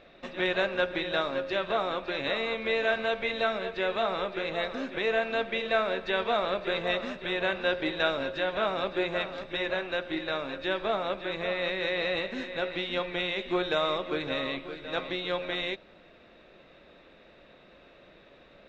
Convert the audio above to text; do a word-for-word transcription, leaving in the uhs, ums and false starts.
मेरा नबी लाजवाब है, मेरा नबी लाजवाब है, मेरा नबी लाजवाब है, मेरा नबी लाजवाब है, मेरा नबी लाजवाब है। नबियों में गुलाब है, नबियों में